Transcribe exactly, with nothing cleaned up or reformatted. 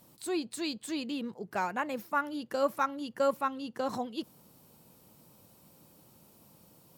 水水水啉有够，咱的放一哥放一哥放一哥放一。